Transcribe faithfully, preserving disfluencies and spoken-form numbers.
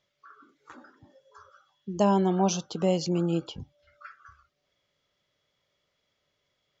да она может тебя изменить